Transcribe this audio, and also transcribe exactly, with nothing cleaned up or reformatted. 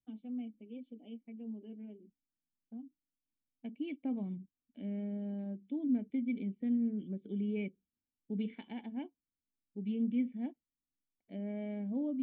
عشان ما يتجهش لأي حاجة مضرة ليه. صح؟ أكيد طبعا. آه، طول ما بتدي الإنسان مسؤوليات وبيحققها وبينجزها، آه هو